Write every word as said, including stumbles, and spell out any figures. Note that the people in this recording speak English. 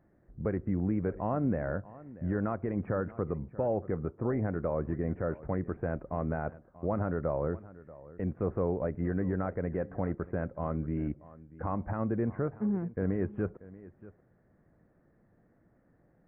But if you leave it on there, you're not getting charged for the bulk of the three hundred dollars. You're getting charged twenty percent on that one hundred dollars. And so, so like you're you're not going to get twenty percent on the compounded interest. Mm-hmm. You know what I mean, it's just